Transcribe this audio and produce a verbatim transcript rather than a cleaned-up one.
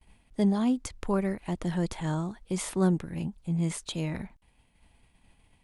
The night porter at the hotel is slumbering in his chair.